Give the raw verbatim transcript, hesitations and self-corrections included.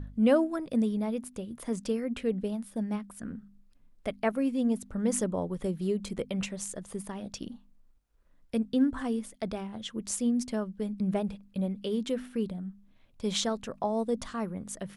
No one in the United States has dared to advance the maxim that everything is permissible with a view to the interests of society, an impious adage which seems to have been invented in an age of freedom to shelter all the tyrants of